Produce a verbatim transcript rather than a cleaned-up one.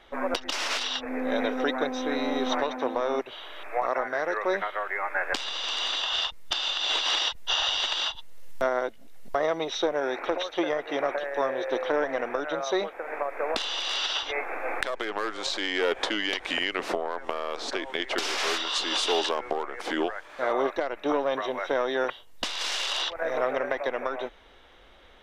And the frequency is supposed to load automatically. Uh, Miami Center, Eclipse two Yankee Uniform is declaring an emergency. Copy emergency uh, two Yankee Uniform, uh, state nature of emergency, souls on board and fuel. Uh, we've got a dual engine failure, and I'm going to make an emergency.